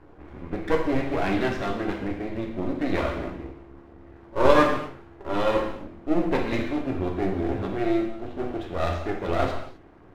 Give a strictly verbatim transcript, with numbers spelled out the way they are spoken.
दिक्कत यह है कि आईना सामने रखने के लिए कोई तैयार नहीं है और उन तकलीफों के होते हुए हमें कुछ न कुछ रास्ते तलाश